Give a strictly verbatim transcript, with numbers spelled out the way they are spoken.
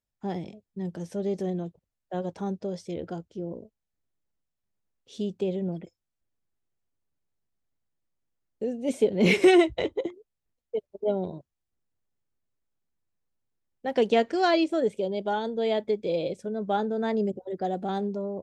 はい。なんかそれぞれの方が担当している楽器を弾いてるので。ですよね。でも、なんか逆はありそうですけどね、バンドやってて、そのバンドのアニメがあるからバンド